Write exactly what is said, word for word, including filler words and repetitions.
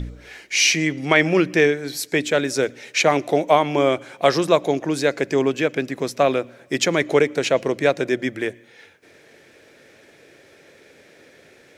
și mai multe specializări. Și am, am ajuns la concluzia că teologia penticostală e cea mai corectă și apropiată de Biblie.